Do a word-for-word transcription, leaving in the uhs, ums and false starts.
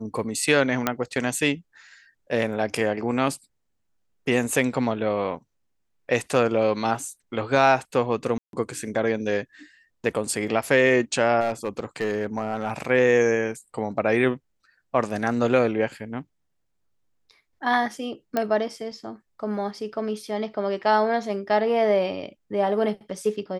comisiones, una cuestión así, en la que algunos piensen como lo, esto de lo más, los gastos, otros un poco que se encarguen de, de conseguir las fechas, otros que muevan las redes, como para ir ordenándolo el viaje, ¿no? Ah, sí, me parece eso. Como así comisiones, como que cada uno se encargue de, de algo en específico,